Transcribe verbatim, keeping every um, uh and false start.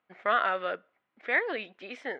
in front of a fairly decent